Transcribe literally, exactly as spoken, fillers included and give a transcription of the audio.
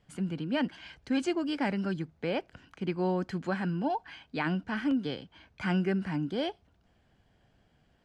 말씀드리면 돼지고기 갈은 거 육백, 그리고 두부 한 모, 양파 한 개, 당근 반 개,